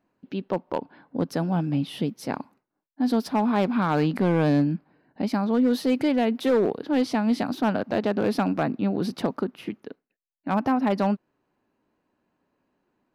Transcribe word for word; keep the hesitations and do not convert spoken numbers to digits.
哔啵啵，我整晚没睡觉，那时候超害怕的一个人，还想说有谁可以来救我，后来想一想算了，大家都会上班，因为我是翘课去的。然后到台中